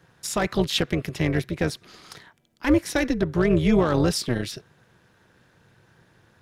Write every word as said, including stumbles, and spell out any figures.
cycled shipping containers because I'm excited to bring you, our listeners,